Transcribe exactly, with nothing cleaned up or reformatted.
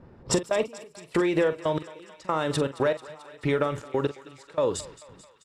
Since nineteen sixty-three, there have been only eight times when red appeared on Florida's east coast.